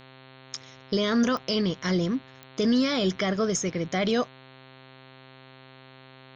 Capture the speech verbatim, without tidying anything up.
Leandro N. Alem tenía el cargo de secretario.